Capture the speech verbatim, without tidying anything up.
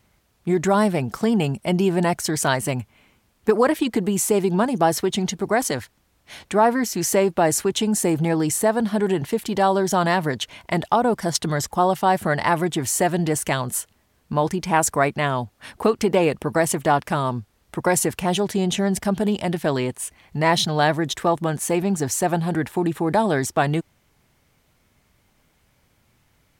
You're driving, cleaning, and even exercising. But what if you could be saving money by switching to Progressive? Drivers who save by switching save nearly seven hundred fifty dollars on average, and auto customers qualify for an average of seven discounts. Multitask right now. Quote today at Progressive dot com. Progressive Casualty Insurance Company and Affiliates. National average twelve-month savings of seven hundred forty-four dollars by new...